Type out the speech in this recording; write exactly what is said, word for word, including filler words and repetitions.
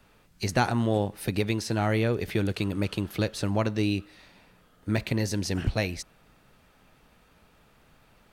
Is that a more forgiving scenario if you're looking at making flips? And what are the mechanisms in place?